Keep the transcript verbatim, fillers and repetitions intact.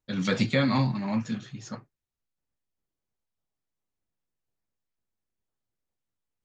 الفاتيكان، اه انا قلت اللي فيه صح.